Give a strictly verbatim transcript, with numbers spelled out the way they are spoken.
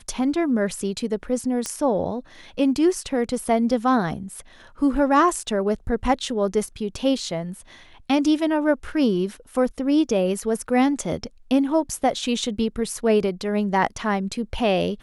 tender mercy to the prisoner's soul, induced her to send divines, who harassed her with perpetual disputations, and even a reprieve for three days was granted, in hopes that she should be persuaded during that time to pay,